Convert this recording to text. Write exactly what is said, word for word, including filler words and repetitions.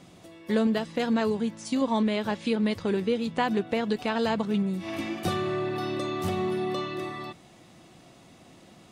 L'homme d'affaires Maurizio Rammer affirme être le véritable père de Carla Bruni.